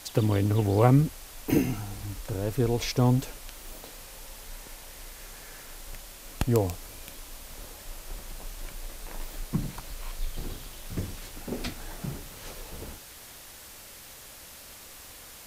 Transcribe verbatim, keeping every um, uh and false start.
Ist einmal noch warm, Dreiviertelstand. Ja.